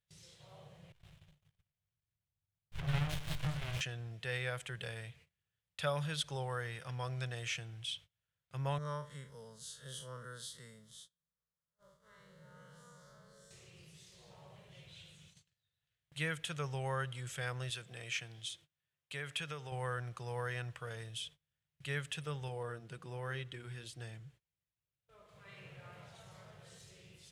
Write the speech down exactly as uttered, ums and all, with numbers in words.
Day after day, tell his glory among the nations, among all peoples, his wondrous deeds. Give to the Lord, you families of nations. Give to the Lord glory and praise. Give to the Lord the glory due his name.